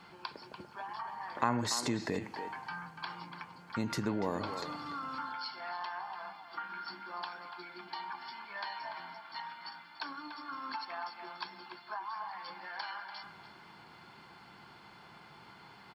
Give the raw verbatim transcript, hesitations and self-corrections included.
I was stupid into the world.